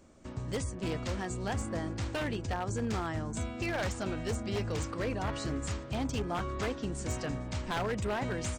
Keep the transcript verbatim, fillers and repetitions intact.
This vehicle has less than thirty thousand miles. Here are some of this vehicle's great options: anti-lock braking system, power driver's